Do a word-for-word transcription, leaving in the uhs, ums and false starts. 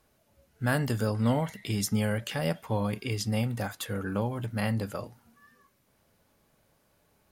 Mandeville North is near Kaiapoi is named after Lord Mandeville.